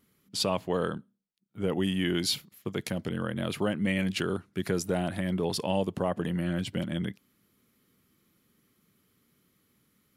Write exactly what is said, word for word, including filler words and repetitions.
software that we use for the company right now is Rent Manager, because that handles all the property management and